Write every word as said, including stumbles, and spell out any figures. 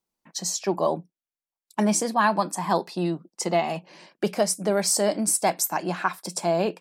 to struggle. And this is why I want to help you today, because there are certain steps that you have to take